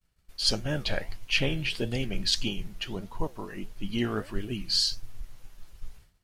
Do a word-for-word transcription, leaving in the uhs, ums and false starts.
Symantec changed the naming scheme to incorporate the year of release.